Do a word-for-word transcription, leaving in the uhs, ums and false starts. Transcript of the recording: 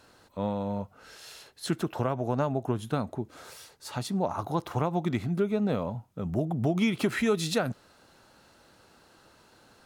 어, 슬쩍 돌아보거나 뭐 그러지도 않고 사실 뭐 악어가 돌아보기도 힘들겠네요. 목, 목이 이렇게 휘어지지 않